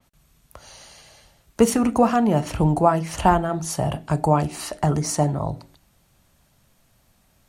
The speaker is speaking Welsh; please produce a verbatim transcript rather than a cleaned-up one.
Beth yw'r gwahaniaeth rhwng gwaith rhan amser a gwaith elusennol?